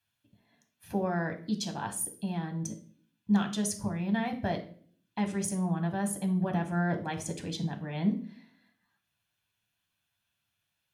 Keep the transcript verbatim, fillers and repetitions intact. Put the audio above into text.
for each of us, and not just Corey and I, but every single one of us in whatever life situation that we're in.